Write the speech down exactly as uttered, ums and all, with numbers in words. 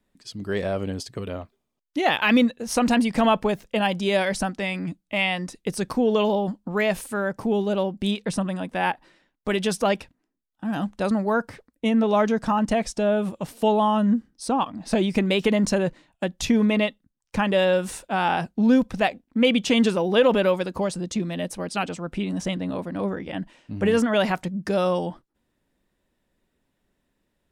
some great avenues to go down. Yeah, I mean, sometimes you come up with an idea or something and it's a cool little riff or a cool little beat or something like that, but it just like, I don't know, doesn't work in the larger context of a full-on song. So you can make it into a two-minute kind of uh, loop that maybe changes a little bit over the course of the two minutes where it's not just repeating the same thing over and over again, mm-hmm. but it doesn't really have to go